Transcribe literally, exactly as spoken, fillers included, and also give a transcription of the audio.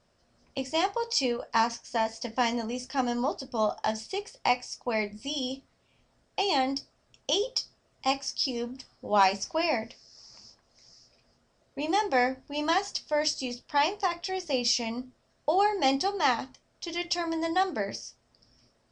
Example two asks us to find the least common multiple of six x squared z and eight x cubed y squared. Remember, we must first use prime factorization or mental math to determine the numbers.